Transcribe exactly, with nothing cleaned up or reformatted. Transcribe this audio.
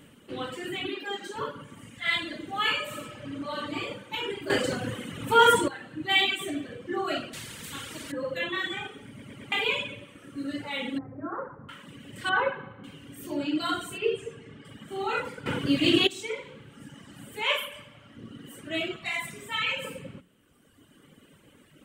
What is agriculture and the points involved in agriculture. First one, very simple, plowing. आपको plow करना है. Second, you will add manure. Third, sowing of seeds. Fourth, irrigation. Fifth, spraying pesticides.